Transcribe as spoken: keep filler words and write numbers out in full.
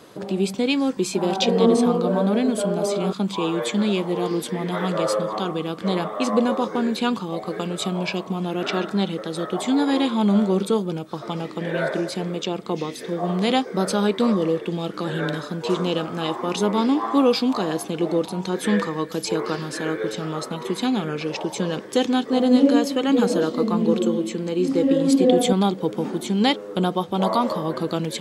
Ակտիվիստների որպեսզի վերջիններս հանգամանորեն ուսումնասիրեն խնդրի էությունը եւ դրա լուծմանը հանգեցնող տարբերակները, իսկ բնապահպանության քաղաքականության մշակման առաջարկներ հետազոտությունը վեր է հանում գործող բնապահպանական օրենսդրության մեջ առկա բաց թողումները, բացահայտում ոլորտում առկա հիմնախնդիրները, նաեւ պարզաբանում որոշում կայացնելու գործընթացում քաղաքացիական հասարակության մասնակցության անհրաժեշտությունը։ Ձեռնարկները ներկայացվել են հասարակական գործողություններից դեպի ինստիտուցիոնալ փոփոխություններ, բնապահպանական քաղաքականության